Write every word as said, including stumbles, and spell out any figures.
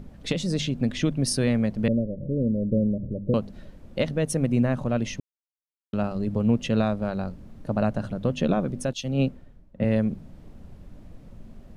כשיש איזושהי התנגשות מסוימת בין ערכים או בין החלטות, איך בעצם מדינה יכולה לשמור על הריבונות שלה ועל קבלת ההחלטות שלה, ובצד שני,